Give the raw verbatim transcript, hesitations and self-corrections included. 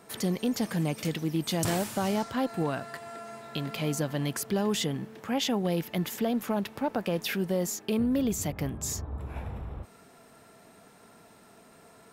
often interconnected with each other via pipework. In case of an explosion, pressure wave and flame front propagate through this in milliseconds.